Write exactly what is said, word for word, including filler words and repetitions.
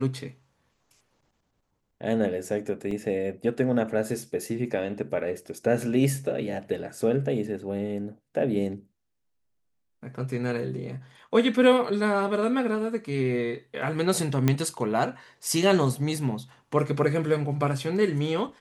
Luche. Ándale, exacto, te dice, yo tengo una frase específicamente para esto. ¿Estás listo? Ya te la suelta y dices, bueno, está bien. A continuar el día. Oye, pero la verdad me agrada de que, al menos en tu ambiente escolar, sigan los mismos. Porque, por ejemplo, en comparación del mío,